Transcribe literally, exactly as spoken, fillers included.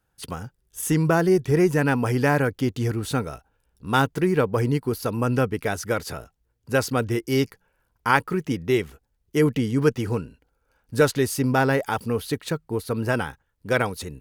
मा सिम्बाले धेरैजना महिला र केटीहरूसँग मातृ र बहिनीको सम्बन्ध विकास गर्छ, जसमध्ये एक, आकृती डेभ, एउटी युवती हुन्, जसले सिम्बालाई आफ्नो शिक्षकको सम्झना गराउँछिन्।